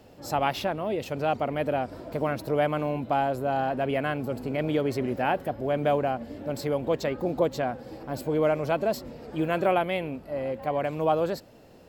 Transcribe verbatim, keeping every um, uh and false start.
s'abaixa, no? I això ens ha de permetre que quan ens trobem en un pas de, de vianants doncs, tinguem millor visibilitat, que puguem veure doncs, si ve un cotxe i que un cotxe ens pugui veure a nosaltres. I un altre element eh, que veurem novedós és